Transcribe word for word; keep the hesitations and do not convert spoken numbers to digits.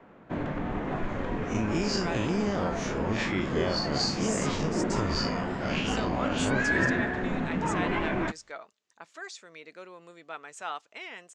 一个没有熟悉也很新的东西。So one Tuesday afternoon, I decided I would just go. Uh, first for me to go to a movie by myself, and